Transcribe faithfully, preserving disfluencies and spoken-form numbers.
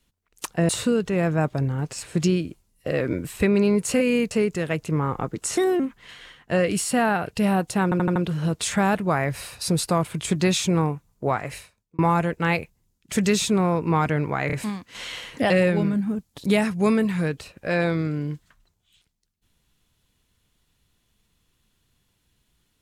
øh, betyder det at være banat? Fordi øh, femininitet, det er rigtig meget op i tiden. Øh, især det her term, der hedder tradwife, som står for traditional wife. Modern, nej, traditional modern wife. Mm. Ja, øhm, womanhood. Ja, womanhood. Øhm,